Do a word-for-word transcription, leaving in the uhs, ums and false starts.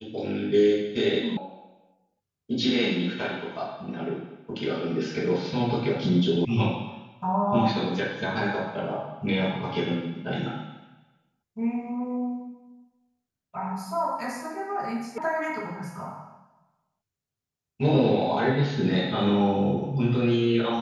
込んでて、いちレーンにふたりとかになる時があるんですけど、その時は緊張の、このあ人めちゃくちゃ早かったら迷惑かけるみたいな。あ、へえ。あ、そう、え、それは一体でってことですか？もう、あれですね、あの、本当にあん